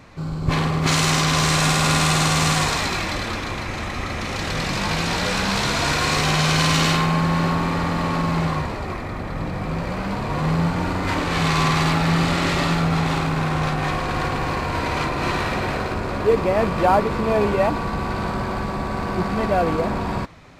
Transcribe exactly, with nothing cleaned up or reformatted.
ये गैस जा किसमें रही है, किसमें जा रही है?